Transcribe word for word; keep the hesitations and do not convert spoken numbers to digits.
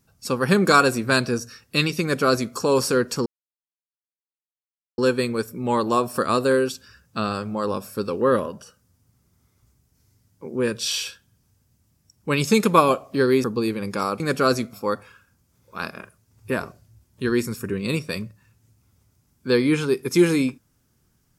So for him, God as event is anything that draws you closer to living with more love for others, uh, more love for the world. Which, when you think about your reason for believing in God, anything that draws you for, uh, yeah, your reasons for doing anything, they're usually, it's usually